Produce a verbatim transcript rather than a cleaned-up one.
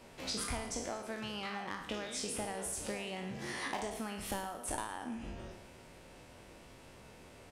just kind of took over me, and then afterwards she said I was free, and I definitely felt um,